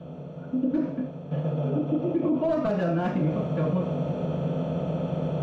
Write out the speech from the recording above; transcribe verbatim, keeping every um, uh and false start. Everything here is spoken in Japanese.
福岡じゃないよって思って。